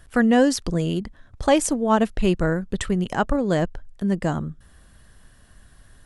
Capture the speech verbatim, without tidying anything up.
For nosebleed, place a wad of paper between the upper lip and the gum.